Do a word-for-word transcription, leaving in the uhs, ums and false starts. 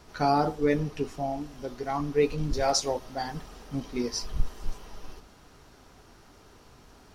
Carr went to form the groundbreaking jazz rock band Nucleus.